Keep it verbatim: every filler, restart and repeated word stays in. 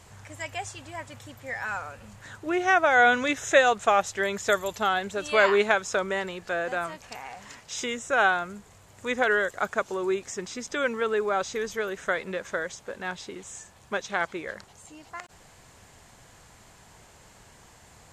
Because I guess you do have to keep your own. We have our own. We've failed fostering several times. That's yeah. why we have so many. But That's um, okay. She's, um, we've had her a couple of weeks, and she's doing really well. She was really frightened at first, but now she's much happier. See if I